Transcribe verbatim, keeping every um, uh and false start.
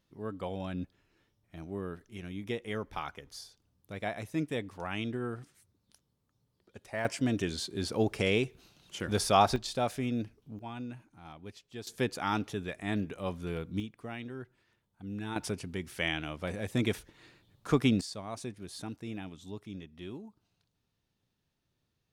we're going, and we're, you know, you get air pockets. Like, I, I think that grinder attachment is, is okay. Sure. The sausage stuffing one, uh, which just fits onto the end of the meat grinder, I'm not such a big fan of. I, I think if cooking sausage was something I was looking to do,